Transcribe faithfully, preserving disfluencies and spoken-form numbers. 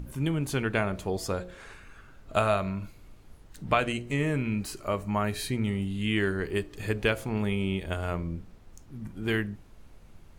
the Newman Center down in Tulsa. Um, by the end of my senior year, it had definitely um, there